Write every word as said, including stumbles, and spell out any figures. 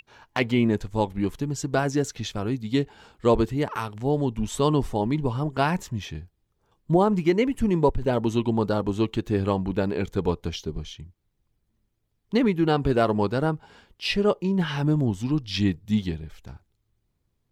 اگه این اتفاق بیفته مثل بعضی از کشورهای دیگه رابطه اقوام و دوستان و فامیل با هم قطع میشه. ما هم دیگه نمیتونیم با پدر بزرگ و مادر بزرگ که تهران بودن ارتباط داشته باشیم. نمیدونم پدر و مادرم چرا این همه موضوع رو جدی گرفتن.